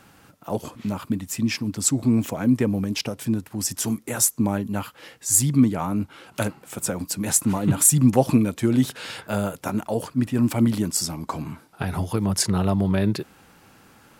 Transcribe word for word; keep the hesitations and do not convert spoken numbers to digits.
auch nach medizinischen Untersuchungen vor allem der Moment stattfindet, wo sie zum ersten Mal nach sieben Jahren, äh, Verzeihung, zum ersten Mal nach sieben Wochen natürlich, äh, dann auch mit ihren Familien zusammenkommen. Ein hochemotionaler Moment.